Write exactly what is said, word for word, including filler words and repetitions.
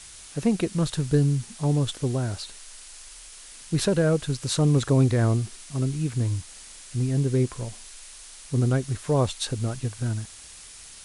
I think it must have been almost the last. We set out as the sun was going down on an evening in the end of April, when the nightly frosts had not yet vanished.